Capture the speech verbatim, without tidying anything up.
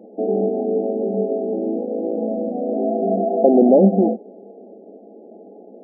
On the nineteenth